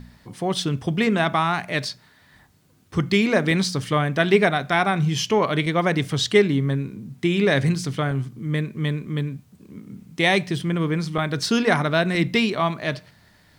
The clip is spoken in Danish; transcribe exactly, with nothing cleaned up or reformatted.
fortiden. Problemet er bare, at på dele af venstrefløjen, der, ligger der, der er der en historie, og det kan godt være, det er forskellige, men dele af venstrefløjen, men, men, men det er ikke det som mindre på venstrefløjen. Der tidligere har der været en idé om, at